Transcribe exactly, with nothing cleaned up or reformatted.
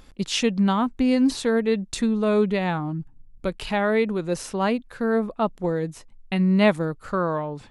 It should not be inserted too low down, but carried with a slight curve upwards and never curled.